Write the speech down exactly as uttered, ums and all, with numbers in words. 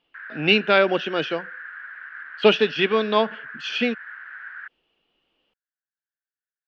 忍耐を持ちましょう。そして自分の信